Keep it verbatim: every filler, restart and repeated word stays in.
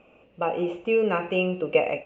but it's still nothing to get